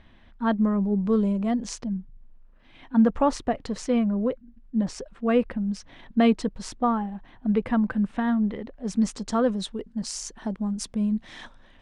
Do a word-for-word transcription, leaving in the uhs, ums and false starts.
admirable bully against him, and the prospect of seeing a witness of Wakem's made to perspire and become confounded, as Mister Tulliver's witness had once been,